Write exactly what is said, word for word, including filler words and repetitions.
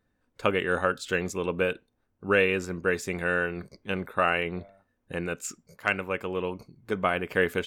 tug at your heartstrings a little bit. Ray is embracing her and, and crying, and that's kind of like a little goodbye to Carrie Fisher